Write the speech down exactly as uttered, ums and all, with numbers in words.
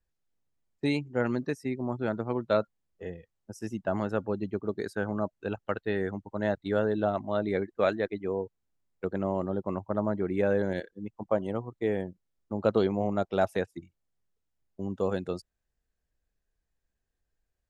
Sí, realmente sí, como estudiante de facultad eh, necesitamos ese apoyo. Yo creo que esa es una de las partes un poco negativas de la modalidad virtual, ya que yo creo que no, no le conozco a la mayoría de, de mis compañeros porque nunca tuvimos una clase así juntos, entonces